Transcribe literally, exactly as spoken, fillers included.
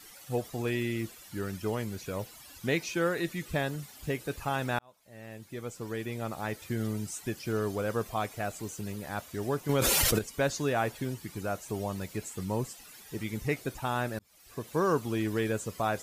hopefully you're enjoying the show. Make sure, if you can, take the time out and give us a rating on iTunes, Stitcher, whatever podcast listening app you're working with, but especially iTunes because that's the one that gets the most. If you can take the time and preferably rate us a five